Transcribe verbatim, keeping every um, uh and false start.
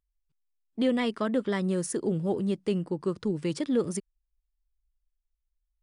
Điều này có được là nhờ sự ủng hộ nhiệt tình của cược thủ về chất lượng dịch